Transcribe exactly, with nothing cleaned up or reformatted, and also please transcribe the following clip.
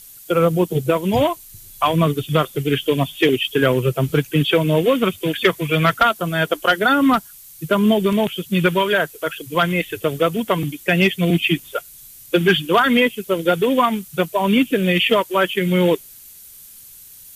которые работают давно, а у нас государство говорит, что у нас все учителя уже там предпенсионного возраста, у всех уже накатана эта программа, и там много новшеств не добавляется, так что два месяца в году там бесконечно учиться. То бишь два месяца в году вам дополнительно еще оплачиваемый отпуск.